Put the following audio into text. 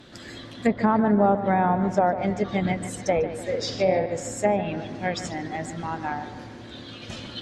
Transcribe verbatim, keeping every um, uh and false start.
The Commonwealth realms are independent states that share the same person as monarch.